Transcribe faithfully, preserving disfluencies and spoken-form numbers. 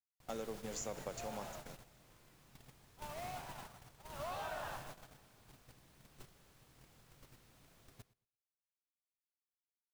ale również zadbać o matkę.